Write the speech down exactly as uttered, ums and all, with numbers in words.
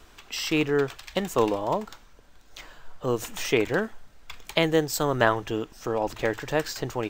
shader info log of shader, and then some amount of, for all the character text, ten twenty